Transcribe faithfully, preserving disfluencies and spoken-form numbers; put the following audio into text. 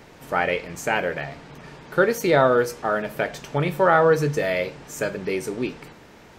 Friday and Saturday. Courtesy hours are in effect twenty-four hours a day, seven days a week.